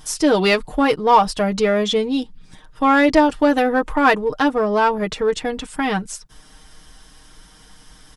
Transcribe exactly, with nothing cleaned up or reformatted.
Still, we have quite lost our dear Eugenie, for I doubt whether her pride will ever allow her to return to France.